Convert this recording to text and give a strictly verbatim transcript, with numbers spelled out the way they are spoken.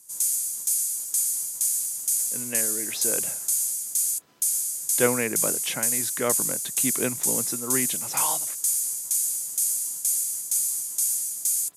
And the narrator said, donated by the Chinese government to keep influence in the region. I was like, oh, the